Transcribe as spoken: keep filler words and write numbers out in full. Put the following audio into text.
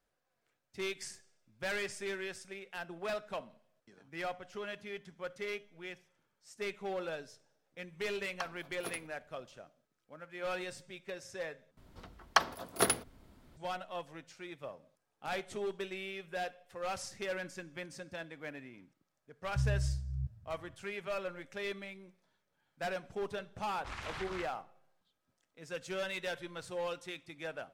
takes very seriously and welcome the opportunity to partake with stakeholders in building and rebuilding that culture. One of the earlier speakers said, one of retrieval. I too believe that for us here in Saint Vincent and the Grenadines, the process of retrieval and reclaiming that important part of who we are is a journey that we must all take together.